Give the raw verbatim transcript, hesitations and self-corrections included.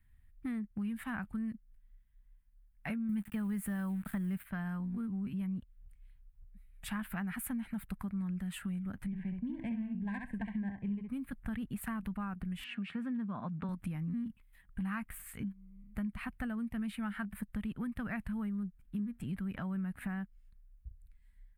إمم. وينفع أكون متجوزة ومخلفة ويعني مش عارفة، أنا حاسة إن إحنا افتقدنا لده شوية الوقت اللي فات. مين قال؟ بالعكس ده إحنا الاتنين في الطريق يساعدوا بعض، مش مش لازم نبقى قضاض يعني. بالعكس ده أنت حتى لو أنت ماشي مع حد في الطريق وأنت وقعت هو يمد يمد إيده ويقومك. ف